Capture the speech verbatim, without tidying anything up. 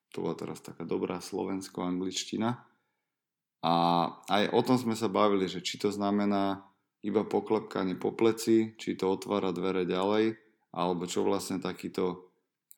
To bola teraz taká dobrá slovensko-angličtina. A aj o tom sme sa bavili, že či to znamená iba poklepkanie po pleci, či to otvára dvere ďalej, alebo čo vlastne takýto